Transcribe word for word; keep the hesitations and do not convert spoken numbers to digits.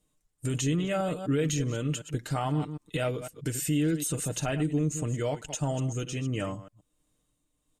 Virginia Regiment bekam er Befehl zur Verteidigung von Yorktown, Virginia.